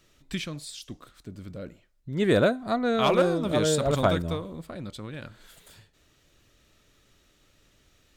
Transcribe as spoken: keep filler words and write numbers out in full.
Tysiąc sztuk wtedy wydali. Niewiele, ale Ale, no wiesz, ale, na początek to fajno, czemu nie?